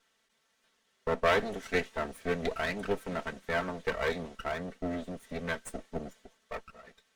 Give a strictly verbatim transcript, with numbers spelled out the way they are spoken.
Bei beiden Geschlechtern führen die Eingriffe nach Entfernung der eigenen Keimdrüsen vielmehr zur Unfruchtbarkeit.